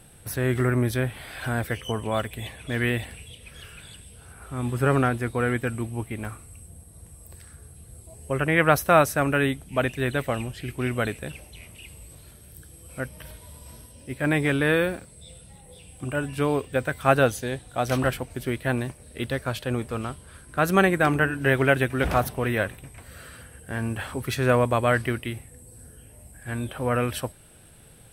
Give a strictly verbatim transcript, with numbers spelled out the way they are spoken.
সেইগুলোর নিচে এফেক্ট করবো আর কি। মেবি বুঝলাম না যে ঘরের ভিতরে ঢুকবো কি না। অল্টারনেটিভ রাস্তা আছে, আমরা এই বাড়িতে যেতে পারবো, শিলকুড়ির বাড়িতে। বাট এখানে গেলে আমরা যে যাতে কাজ আছে, কাজ আমরা সব কিছু এখানে, এইটা কাজটাই নইতো না। কাজ মানে কিন্তু আমরা রেগুলার যেগুলো কাজ করি আর কি। অ্যান্ড অফিসে যাওয়া, বাবার ডিউটি অ্যান্ড ওভারঅল সব